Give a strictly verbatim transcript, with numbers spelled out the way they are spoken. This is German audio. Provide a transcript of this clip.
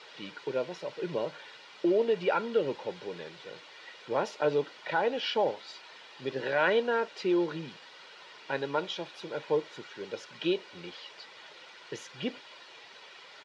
oder was auch immer, ohne die andere Komponente. Du hast also keine Chance, mit reiner Theorie eine Mannschaft zum Erfolg zu führen. Das geht nicht. Es gibt